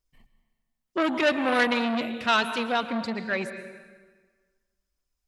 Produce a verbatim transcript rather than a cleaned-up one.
Well, good morning, Costi. Welcome to the Grace